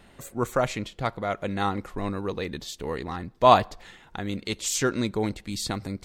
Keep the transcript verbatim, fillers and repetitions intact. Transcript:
refreshing to talk about a non-corona related storyline, but I mean, it's certainly going to be something